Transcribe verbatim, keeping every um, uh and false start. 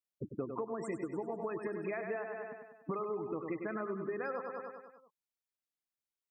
¿Cómo es esto? ¿Cómo puede ser que haya productos que están adulterados